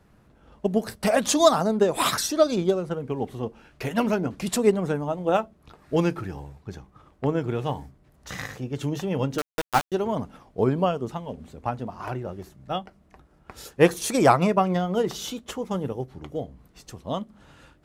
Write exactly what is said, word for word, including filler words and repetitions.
어, 뭐 대충은 아는데 확실하게 얘기하는 사람이 별로 없어서 개념 설명, 기초 개념 설명하는 거야? 오늘 그려. 그죠? 오늘 그려서 차, 이게 중심이 원점 반지름은 얼마여도 상관없어요. 반지름 R이라 하겠습니다. X축의 양의 방향을 시초선이라고 부르고 시초선.